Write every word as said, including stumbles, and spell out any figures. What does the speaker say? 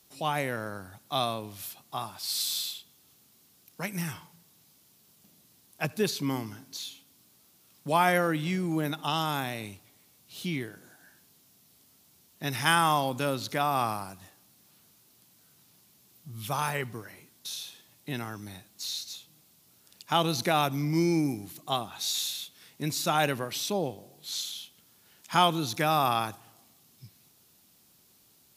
require of us right now, at this moment? Why are you and I here? And how does God vibrate in our midst? How does God move us inside of our souls? How does God